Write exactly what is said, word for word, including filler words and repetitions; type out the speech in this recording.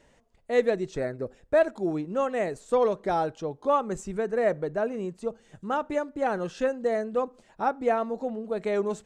e via dicendo. Per cui non è solo calcio come si vedrebbe dall'inizio, ma pian piano scendendo abbiamo comunque che è uno